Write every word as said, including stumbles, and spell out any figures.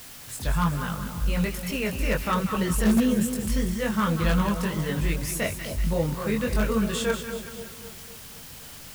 Hamnen. Enligt T T fann polisen minst tio handgranater i en ryggsäck. Bombskyddet har undersökt